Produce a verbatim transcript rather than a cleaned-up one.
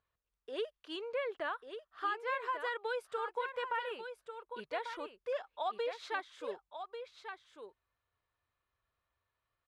এই কিন্ডেলটা হাজার হাজার বই স্টোর করতে পারে। এটা সত্যি অবিশ্বাস্য অবিশ্বাস্য